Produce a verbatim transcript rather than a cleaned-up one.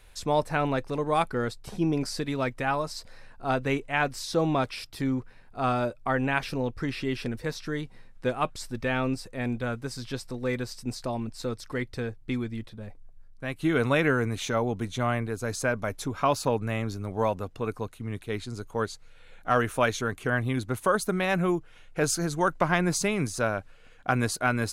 small town like Little Rock or a teeming city like Dallas, uh, they add so much to uh, our national appreciation of history, the ups, the downs, and uh, this is just the latest installment, so it's great to be with you today. Thank you. And later in the show, we'll be joined, as I said, by two household names in the world of political communications, of course, Ari Fleischer and Karen Hughes. But first, the man who has, has worked behind the scenes uh, on this on this